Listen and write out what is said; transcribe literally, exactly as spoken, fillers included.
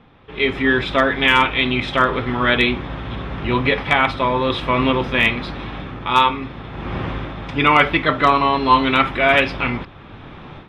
If you're starting out and you start with Moretti, you'll get past all those fun little things. Um, you know, I think I've gone on long enough, guys. I'm